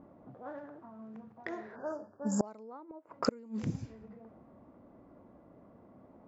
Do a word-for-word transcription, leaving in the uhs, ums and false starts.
Варламов Крым.